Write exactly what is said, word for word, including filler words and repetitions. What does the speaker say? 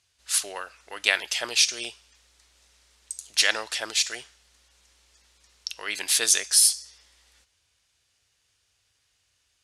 for organic chemistry, general chemistry, or even physics,